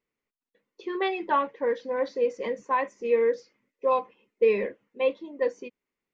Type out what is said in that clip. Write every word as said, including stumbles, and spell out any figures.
Too many doctors, nurses, and sightseers drove there, making the city